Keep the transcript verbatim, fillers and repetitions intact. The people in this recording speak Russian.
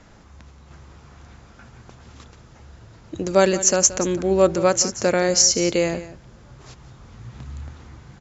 два лица стамбула двадцать вторая серия